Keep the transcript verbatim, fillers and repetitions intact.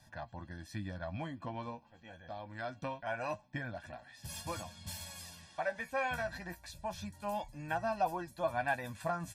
porque de silla era muy incómodo, estaba muy alto, claro. Tiene las claves. Bueno, para empezar, Ángel Expósito, Nadal ha vuelto a ganar en Francia.